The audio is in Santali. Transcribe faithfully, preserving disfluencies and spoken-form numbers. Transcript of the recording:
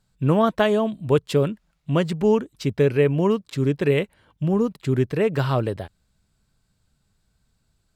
ᱱᱚᱣᱟ ᱛᱟᱭᱚᱢ ᱵᱚᱪᱪᱚᱱ 'ᱢᱚᱡᱵᱩᱨ' ᱪᱤᱛᱟᱹᱨ ᱨᱮ ᱢᱩᱲᱩᱫ ᱪᱩᱨᱤᱛ ᱨᱮ ᱢᱩᱲᱩᱫ ᱪᱩᱨᱤᱛ ᱨᱮᱭ ᱜᱟᱦᱟᱣ ᱞᱮᱫᱟ ᱾